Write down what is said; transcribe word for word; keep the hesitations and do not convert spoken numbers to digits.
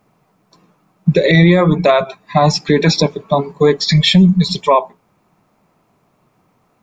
The area with that has greatest effect on co-extinction is the tropic.